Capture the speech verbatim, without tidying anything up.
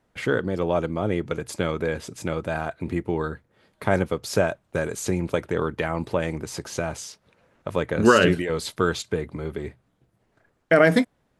Sure, it made a lot of money, but it's no this, it's no that, and people were kind of upset that it seemed like they were downplaying the success of like a Right. studio's first big movie. And I think